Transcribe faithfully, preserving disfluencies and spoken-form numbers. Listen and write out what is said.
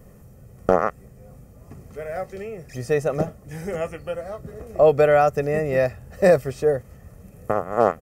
Better out than in. Did you say something, man? I said better out than in. Oh, better out than in? Yeah, yeah, for sure.